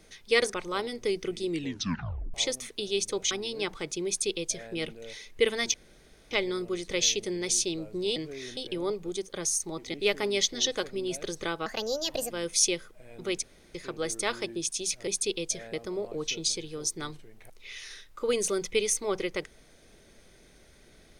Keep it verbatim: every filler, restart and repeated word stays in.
Ярость парламента и другими лидерами обществ и есть общее необходимости этих мер. Первоначально он будет рассчитан на семь дней, и он будет рассмотрен. Я, конечно же, как министр здравоохранения призываю всех в этих областях отнестись к этих к этому очень серьезно. Квинсленд пересмотрит